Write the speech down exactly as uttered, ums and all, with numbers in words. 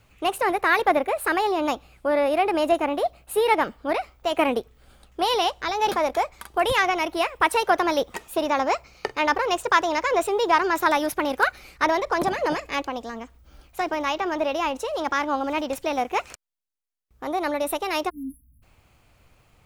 Next வந்து தாளிப்பதற்கு சமையல் எண்ணெய் ஒரு இரண்டு மேஜை கரண்டி, சீரகம் ஒரு தேக்கரண்டி. மேலே அலங்கரிப்பதற்கு பொடியாக நறுக்கிய பச்சை கொத்தமல்லி சிறிதளவு. அண்ட் அப்புறம் நெக்ஸ்ட் பார்த்தீங்கன்னாக்கா அந்த சிந்தி கரம் மசாலா யூஸ் பண்ணியிருக்கோம், அது வந்து கொஞ்சமாக நம்ம ஆட் பண்ணிக்கலாங்க. ஸோ இப்போ இந்த ஐட்டம் வந்து ரெடி ஆகிடுச்சு. நீங்கள் பாருங்கள், உங்கள் முன்னாடி டிஸ்பிளேல இருக்குது. வந்து நம்மளுடைய செகண்ட் ஐட்டம்